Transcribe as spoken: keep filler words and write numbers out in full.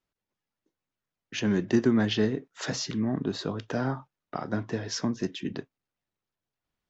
Je me dédommageais facilement de ce retard par d'intéressantes études.